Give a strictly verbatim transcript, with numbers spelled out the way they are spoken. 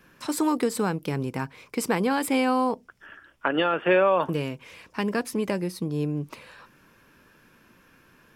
서승호 교수와 함께합니다. 교수님 안녕하세요. 안녕하세요. 네, 반갑습니다, 교수님.